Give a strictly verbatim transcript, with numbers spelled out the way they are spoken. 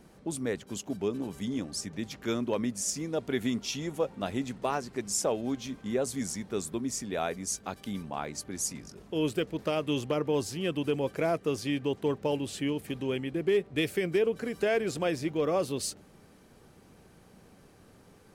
Os médicos cubanos vinham se dedicando à medicina preventiva na rede básica de saúde e às visitas domiciliares a quem mais precisa. Os deputados Barbosinha, do Democratas, e doutor Paulo Ciufi, do M D B, defenderam critérios mais rigorosos